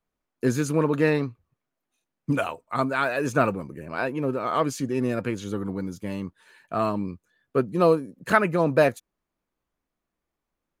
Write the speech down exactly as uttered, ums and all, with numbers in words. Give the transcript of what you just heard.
Is this a winnable game? No, I'm, I, it's not a winnable game. I, you know, obviously the Indiana Pacers are going to win this game. Um, but, you know, kind of going back to